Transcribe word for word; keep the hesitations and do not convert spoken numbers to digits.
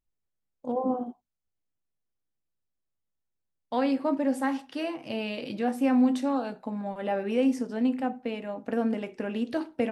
Oh. Oye, Juan, pero ¿sabes qué? Eh, yo hacía mucho eh, como la bebida isotónica, pero, perdón, de electrolitos, pero